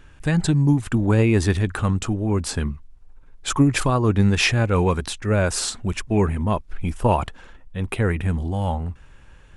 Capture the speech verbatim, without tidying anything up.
Phantom moved away as it had come towards him. Scrooge followed in the shadow of its dress, which bore him up, he thought, and carried him along.